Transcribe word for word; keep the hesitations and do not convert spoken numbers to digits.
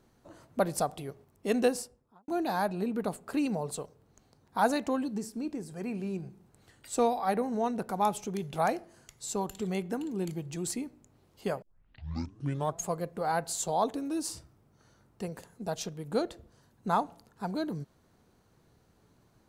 but it's up to you. In this, I'm going to add a little bit of cream also. As I told you, this meat is very lean, so I don't want the kebabs to be dry. So to make them a little bit juicy, here, let me not forget to add salt in this. I think that should be good. Now I'm going to